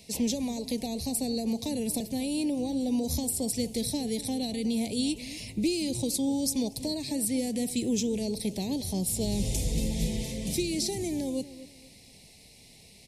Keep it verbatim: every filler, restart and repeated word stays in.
اسم مجمع القطاع الخاص المقرر اثنين والمخصص لاتخاذ قرار نهائي بخصوص مقترح الزيادة في أجور القطاع الخاص. في شأن